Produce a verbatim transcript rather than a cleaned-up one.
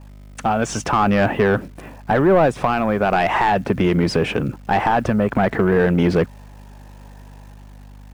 Uh, this is Tanya here. I realized finally that I had to be a musician. I had to make my career in music